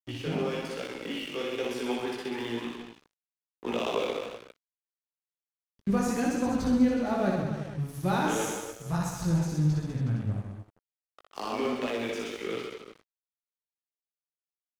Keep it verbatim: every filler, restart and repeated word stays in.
Ich kann nur eins sagen, ich war die ganze Woche trainieren und arbeiten. Du warst die ganze Woche trainieren und arbeiten. Was, ja. was hast du denn trainiert, mein Lieber? Arme und Beine zerstört.